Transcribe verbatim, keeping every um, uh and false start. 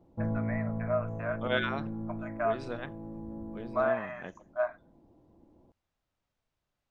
Mas também não tem nada certo. É. Complicado. Pois é. Pois Mas, é. é.